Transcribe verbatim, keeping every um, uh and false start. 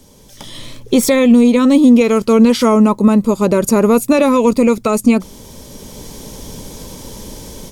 Իսրայելն ու Իրանը հինգերորդ օրն է շարունակում են փոխադարձ հարվածները, հաղորդելով տասնյակ